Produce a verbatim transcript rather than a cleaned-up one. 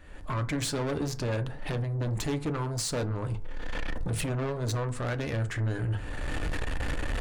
Aunt Drusilla is dead, having been taken almost suddenly. The funeral is on Friday afternoon.